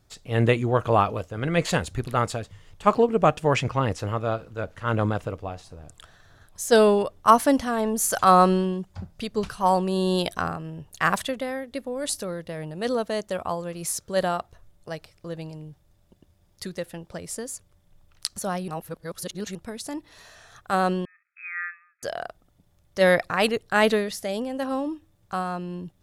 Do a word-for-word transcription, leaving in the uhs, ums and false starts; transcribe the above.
and that you work a lot with them. And it makes sense. People downsize. Talk a little bit about divorcing clients and how the, the condo method applies to that. So oftentimes um, people call me um, after they're divorced or they're in the middle of it. They're already split up, like living in two different places. So I, you know, for a person, um, and, uh, they're either, either staying in the home, um,